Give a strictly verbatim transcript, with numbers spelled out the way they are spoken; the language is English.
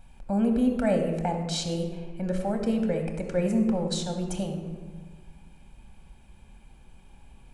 Only be brave, added she, and before daybreak the brazen bulls shall be tame.